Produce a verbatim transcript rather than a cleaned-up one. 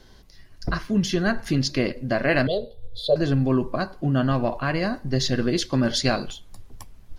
Ha funcionat fins que, darrerament, s'ha desenvolupat una nova àrea de serveis comercials.